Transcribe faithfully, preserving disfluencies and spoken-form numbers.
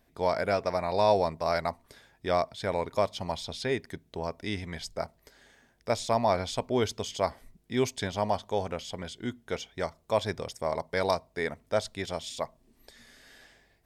edeltävänä lauantaina, ja siellä oli katsomassa seitsemänkymmentätuhatta ihmistä tässä samaisessa puistossa, just siinä samassa kohdassa, missä ykkös- ja kahdeksantoista väylä pelattiin tässä kisassa.